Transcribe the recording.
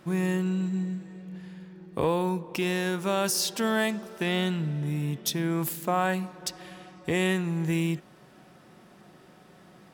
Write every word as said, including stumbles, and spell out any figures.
win. Oh, give us strength in thee to fight in thee.